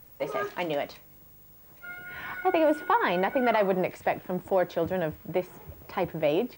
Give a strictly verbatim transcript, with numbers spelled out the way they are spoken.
They say. I knew it. I think it was fine. Nothing that I wouldn't expect from four children of this type of age.